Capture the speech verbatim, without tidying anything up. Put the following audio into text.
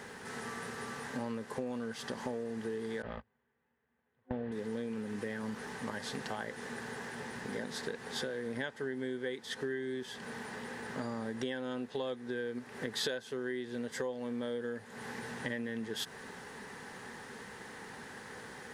on the corners to hold the uh, hold the aluminum down nice and tight against it. So you have to remove eight screws. Uh, again, unplug the accessories and the trolling motor, and then just